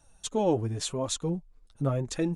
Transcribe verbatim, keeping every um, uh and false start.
score with this rascal, and I intend